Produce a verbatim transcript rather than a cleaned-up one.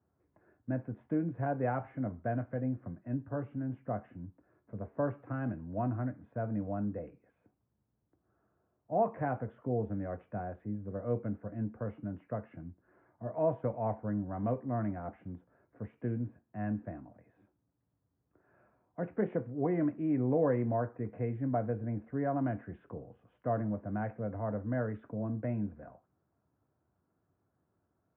meant that students had the option of benefiting from in-person instruction for the first time in one hundred seventy-one days. All Catholic schools in the Archdiocese that are open for in-person instruction are also offering remote learning options for students and families. Archbishop William E. Laurie marked the occasion by visiting three elementary schools, starting with Immaculate Heart of Mary School in Baynesville.